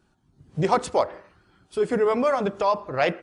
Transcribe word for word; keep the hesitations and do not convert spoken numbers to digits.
the hotspot. So if you remember on the top right